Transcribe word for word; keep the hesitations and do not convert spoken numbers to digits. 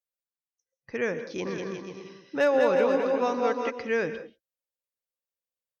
Krøkinn, med åror og vannvørte krør.